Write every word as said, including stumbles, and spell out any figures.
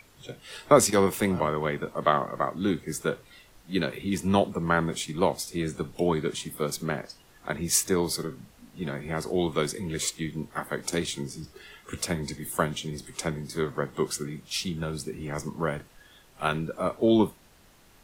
That's the other thing, by the way, that about about Luke is that, you know, he's not the man that she lost. He is the boy that she first met, and he's still sort of, you know, he has all of those English student affectations. He's pretending to be French, and he's pretending to have read books that he, she knows that he hasn't read, and uh, all of